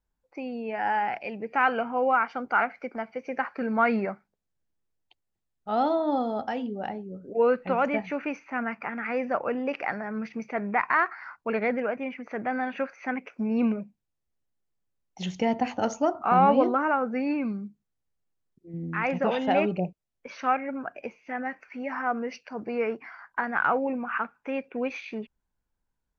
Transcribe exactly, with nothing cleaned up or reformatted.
بصي، آه، البتاع اللي هو عشان تعرفي تتنفسي تحت المية اه، ايوه ايوه. وتقعدي عرفتها. تشوفي السمك. انا عايزة اقولك انا مش مصدقة، ولغاية دلوقتي مش مصدقة ان انا شفت سمكة نيمو. انت شفتيها تحت اصلا في اه الميه؟ والله العظيم. مم، ده عايزة تحفه قوي اقولك ده. شرم السمك فيها مش طبيعي. انا اول ما حطيت وشي